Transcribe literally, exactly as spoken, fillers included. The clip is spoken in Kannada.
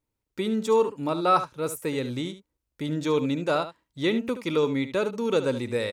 ಪಿಂಜೋರ್ ಮಲ್ಲಾಹ್ ರಸ್ತೆಯಲ್ಲಿ ಪಿಂಜೋರ್ನಿಂದ ಎಂಟು ಕಿಲೋಮೀಟರ್ ದೂರದಲ್ಲಿದೆ.